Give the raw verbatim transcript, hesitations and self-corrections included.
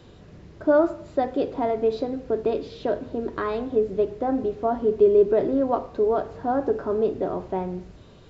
closed circuit television footage showed him eyeing his victim before he deliberately walked towards her to commit the offence